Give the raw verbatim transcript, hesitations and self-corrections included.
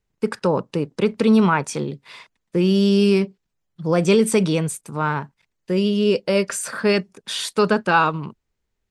Ты кто? Ты предприниматель, ты владелец агентства, ты экс-хед что-то там.